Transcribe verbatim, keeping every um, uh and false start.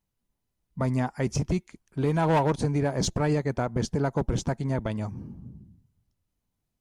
Baina, aitzitik, lehenago agortzen dira sprayak eta bestelako prestakinak baino.